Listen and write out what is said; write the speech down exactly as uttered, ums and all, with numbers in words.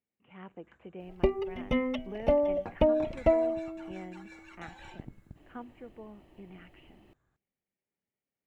Catholics today, my friends, live in comfortable inaction. Comfortable inaction.